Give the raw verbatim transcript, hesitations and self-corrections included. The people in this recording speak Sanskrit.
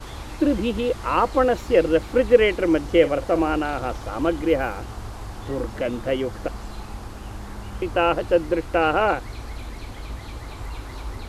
शत्रुभिः आपणस्य रेफ्रिजरेटर् मध्ये वर्तमानाः सामग्र्यः दुर्गन्धयुक्ताः च दृष्टाः